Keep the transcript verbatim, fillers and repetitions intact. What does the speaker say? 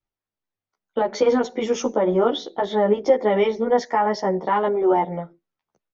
L'accés als pisos superiors es realitza a través d'una escala central amb lluerna.